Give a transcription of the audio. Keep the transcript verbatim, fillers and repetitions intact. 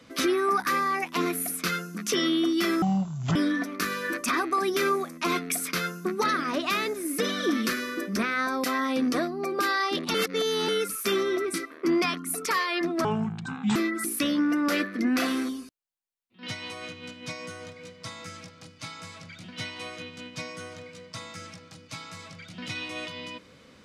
Q R S T U V W X Y and Z. Now I know my A B Cs. Next time, won't you sing with me?